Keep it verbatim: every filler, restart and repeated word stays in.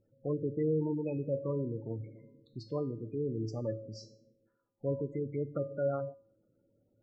olgu teenimine mida toimugu, mis toimugu teenisametis, olgu keegi õpetaja,